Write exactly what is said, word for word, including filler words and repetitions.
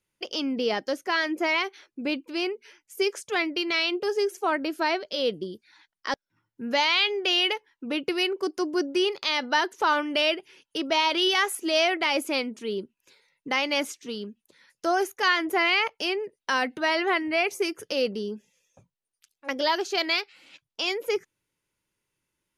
India. तो इसका answer है between six twenty nine to six forty five A D. When did between Qutbuddin Aibak founded Iberia slave dysentery dynasty? तो इसका answer है in twelve hundred six A D. अगला question है in six